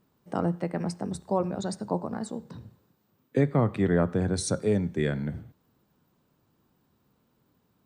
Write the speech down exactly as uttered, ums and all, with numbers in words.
että olet tekemässä tämmöistä kolmiosaista kokonaisuutta? Ekaa kirjaa tehdessä en tiennyt.